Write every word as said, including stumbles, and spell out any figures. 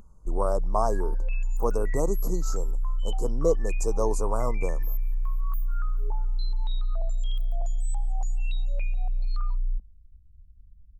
They were admired for their dedication and commitment to those around them.